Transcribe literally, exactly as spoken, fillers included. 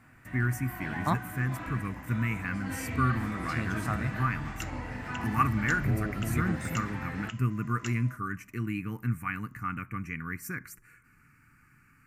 Conspiracy theories huh? that feds provoked the mayhem and spurred on the rioters and violence. A lot of Americans are concerned that the federal government deliberately encouraged illegal and violent conduct on January sixth.